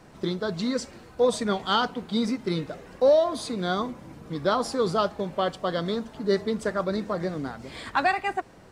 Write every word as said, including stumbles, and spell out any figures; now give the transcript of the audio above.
trinta dias, ou se não, ato quinze e trinta. Ou se não, me dá o seu usado como parte de pagamento, que de repente você acaba nem pagando nada. Agora que essa